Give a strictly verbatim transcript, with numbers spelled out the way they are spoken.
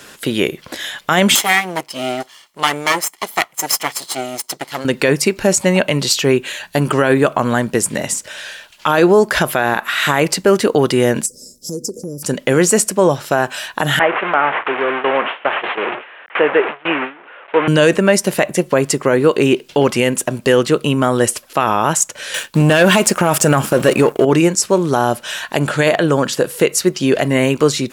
for you. I'm sharing with you my most effective strategies to become the go-to person in your industry and grow your online business. I will cover how to build your audience, how to craft an irresistible offer, and how to master your launch strategy so that you will know the most effective way to grow your e- audience and build your email list fast, know how to craft an offer that your audience will love, and create a launch that fits with you and enables you